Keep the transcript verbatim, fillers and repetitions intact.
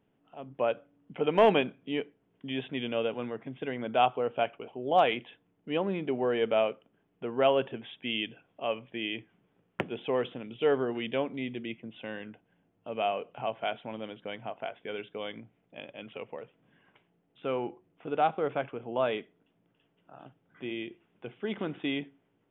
Uh, but for the moment, you, you just need to know that when we're considering the Doppler effect with light, we only need to worry about the relative speed of the, the source and observer. We don't need to be concerned about how fast one of them is going, how fast the other is going, and, and so forth. So for the Doppler effect with light, uh, the, the frequency